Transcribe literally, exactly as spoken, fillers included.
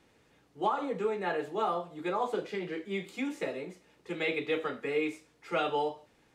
While you're doing that as well, you can also change your E Q settings to make a different bass, treble,